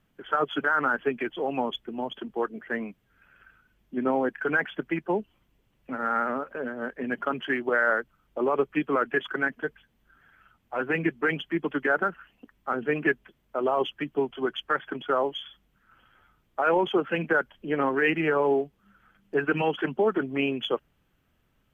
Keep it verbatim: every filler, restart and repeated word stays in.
South Sudan, I think it's almost the most important thing. You know, it connects the people uh, uh, in a country where a lot of people are disconnected. I think it brings people together. I think it allows people to express themselves. I also think that, you know, radio is the most important means of